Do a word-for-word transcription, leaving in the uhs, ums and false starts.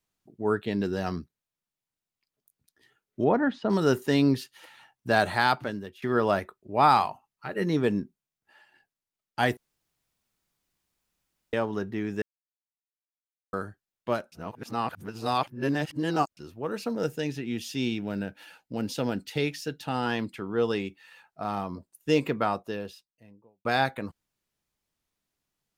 work into them. What are some of the things that happened that you were like, wow, I didn't even, I be able to do this, or, but no, it's not, it's not, what are some of the things that you see when, when someone takes the time to really um, think about this and go back and